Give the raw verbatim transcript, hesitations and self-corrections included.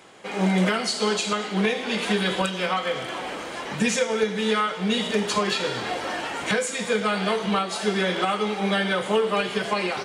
Und in ganz Deutschland unendlich viele Freunde haben. Diese wollen wir nicht enttäuschen. Herzlichen Dank nochmals für die Einladung und eine erfolgreiche Feier.